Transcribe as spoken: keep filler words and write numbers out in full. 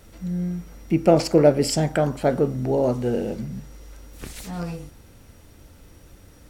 Mm. Puis il pense qu'on avait cinquante fagots de bois de... Ah oui.